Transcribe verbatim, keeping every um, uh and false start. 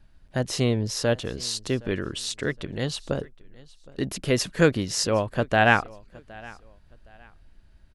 That seems such a stupid restrictiveness, but it's a case of cookies, so I'll cut that out.